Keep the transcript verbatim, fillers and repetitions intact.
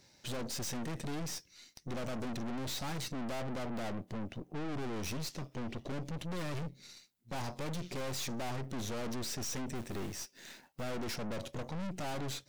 episódio sessenta e três, gravado dentro do meu site no w w w ponto urologista ponto com ponto b r barra podcast barra episódio sessenta e três. Lá eu deixo aberto para comentários